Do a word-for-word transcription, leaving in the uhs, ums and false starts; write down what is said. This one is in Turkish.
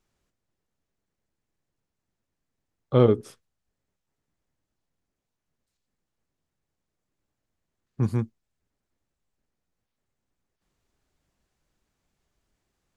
Evet. Hı hı.